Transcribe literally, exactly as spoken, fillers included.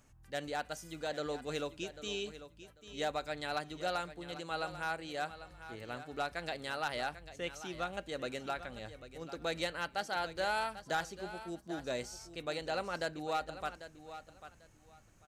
Dan di atasnya juga ada logo Hello Kitty. Ya bakal nyala juga lampunya di malam hari ya. Oke, lampu belakang nggak nyala ya. Seksi banget ya bagian belakang ya. Untuk bagian atas ada dasi kupu-kupu guys. Oke, bagian dalam ada dua tempat